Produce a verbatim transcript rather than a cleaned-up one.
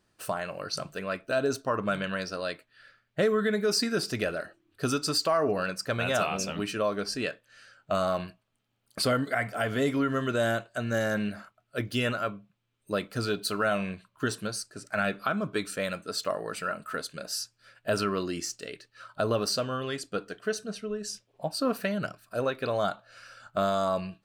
final or something. Like, that is part of my memory, is that like, hey, we're going to go see this together because it's a Star Wars and it's coming That's out. Awesome. And we should all go see it. Um, so I, I, I vaguely remember that. And then again, I, like, because it's around Christmas, because and I, I'm a big fan of the Star Wars around Christmas as a release date. I love a summer release, but the Christmas release, also a fan of. I like it a lot. Um,